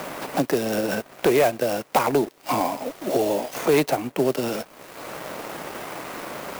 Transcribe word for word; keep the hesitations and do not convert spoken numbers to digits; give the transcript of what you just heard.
那个对岸的大陆啊，我非常多的